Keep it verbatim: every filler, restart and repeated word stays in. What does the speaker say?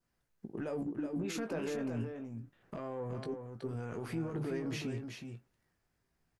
لا وفي شوية أغاني. اه هتقول. وفي برضه امشي.